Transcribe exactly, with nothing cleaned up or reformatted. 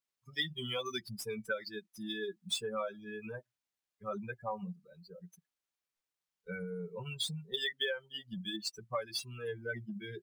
değil, dünyada da kimsenin tercih ettiği bir şey haline halinde kalmadı bence artık. Ee, onun için Airbnb gibi, işte paylaşımlı evler gibi